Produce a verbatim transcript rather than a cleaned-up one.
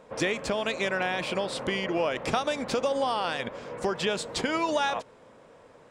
Daytona International Speedway coming to the line for just two laps.